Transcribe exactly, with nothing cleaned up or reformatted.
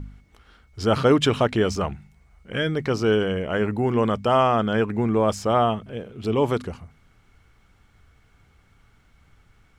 זה אחריות שלך כיזם. אין כזה, הארגון לא נתן, הארגון לא עשה, זה לא עובד ככה.